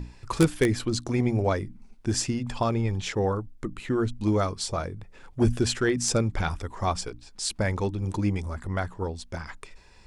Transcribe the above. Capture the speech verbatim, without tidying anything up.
The cliff face was gleaming white, the sea tawny inshore but purest blue outside, with the straight sun path across it, spangled and gleaming like a mackerel's back.